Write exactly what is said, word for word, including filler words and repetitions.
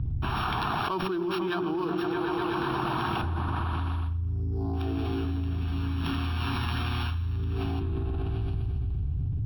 Hopefully we'll come have a look.